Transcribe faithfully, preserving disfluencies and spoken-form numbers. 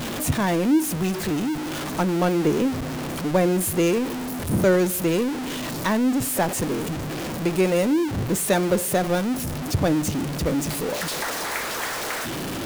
times weekly on Monday, Wednesday, Thursday, and Saturday, beginning December seventh, twenty twenty-four.